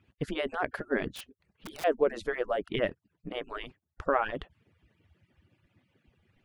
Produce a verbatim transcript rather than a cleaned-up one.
If he had not courage, he had what is very like it, namely, pride.